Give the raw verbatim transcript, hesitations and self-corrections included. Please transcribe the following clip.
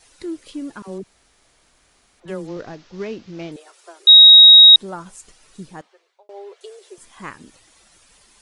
took him out. There were a great many of them. At last he had them all in his hand.